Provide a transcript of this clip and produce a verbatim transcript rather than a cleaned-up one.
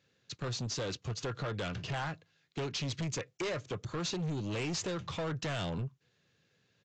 This person says, puts their card down. Cat, goat cheese pizza. If the person who lays their card down